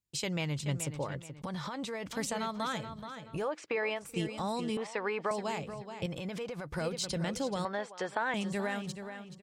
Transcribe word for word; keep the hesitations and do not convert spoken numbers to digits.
Management support, one hundred percent online. You'll experience the all-new Cerebral Way, an innovative approach to mental wellness designed around